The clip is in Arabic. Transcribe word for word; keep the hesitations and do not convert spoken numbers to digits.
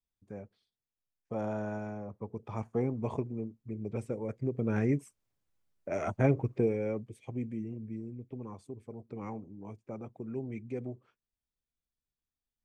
بتاع. ف... فكنت حرفيا باخد من من المدرسه وقت ما انا عايز. احيانا كنت بصحابي بي- بينطوا من على السور، فنط معاهم الوقت بتاع ده كلهم يتجابوا.